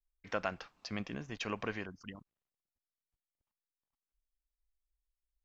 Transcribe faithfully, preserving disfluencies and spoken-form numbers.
afecta tanto, ¿sí me entiendes? De hecho, lo prefiero el frío.